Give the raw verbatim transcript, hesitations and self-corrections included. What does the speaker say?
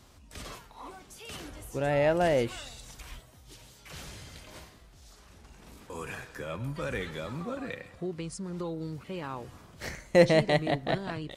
Cura ela, Ashe. Rubens mandou um real. Tira meu ban aí,